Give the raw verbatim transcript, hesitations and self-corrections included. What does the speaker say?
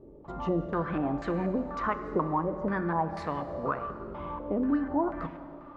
gentle hand. So when we touch someone, it's in a nice, soft way. And we work them.